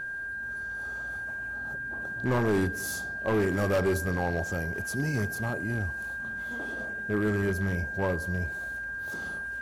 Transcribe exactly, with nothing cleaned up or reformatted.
Normally it's, oh wait, no, that is the normal thing. It's me, it's not you. It really is me, was me.